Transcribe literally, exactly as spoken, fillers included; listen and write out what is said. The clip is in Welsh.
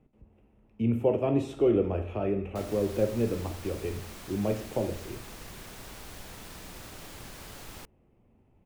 Un ffordd annisgwyl y mae rhai yn rhagweld defnydd y mapio hyn yw maes polisi.